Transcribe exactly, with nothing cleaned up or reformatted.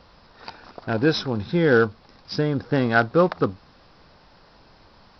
Now this one here, same thing. I built the